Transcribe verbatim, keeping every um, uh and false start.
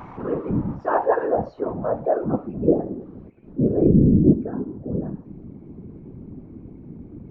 repensar la relación materno-filial y reivindica una